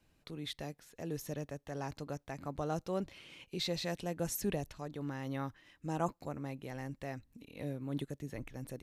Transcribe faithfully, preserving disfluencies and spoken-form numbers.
turisták előszeretettel látogatták a Balatont, és esetleg a szüret hagyománya már akkor megjelente mondjuk a tizenkilencedik